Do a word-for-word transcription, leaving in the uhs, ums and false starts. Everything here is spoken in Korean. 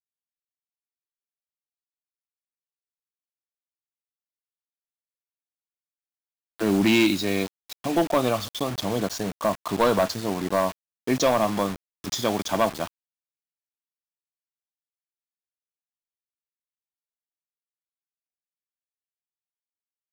우리 이제 항공권이랑 숙소는 정해졌으니까 그거에 맞춰서 우리가 일정을 한번 구체적으로 잡아보자.